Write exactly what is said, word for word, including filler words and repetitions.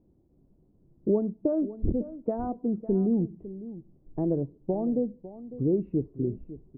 One touched his cap in salute and responded graciously.